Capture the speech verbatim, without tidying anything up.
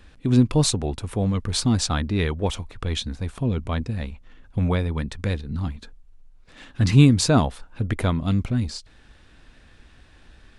It was impossible to form a precise idea what occupations they followed by day and where they went to bed at night. And he himself had become unplaced.